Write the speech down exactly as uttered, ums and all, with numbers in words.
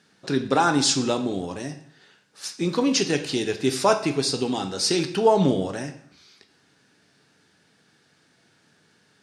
altri brani sull'amore, incominciati a chiederti e fatti questa domanda: se il tuo amore